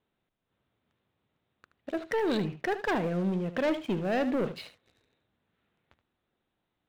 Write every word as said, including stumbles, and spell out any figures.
Расскажи, какая у меня красивая дочь?